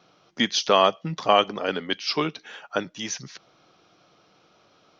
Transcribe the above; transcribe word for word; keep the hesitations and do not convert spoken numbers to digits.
Die Mitgliedstaaten tragen eine Mitschuld an diesem Phänomen.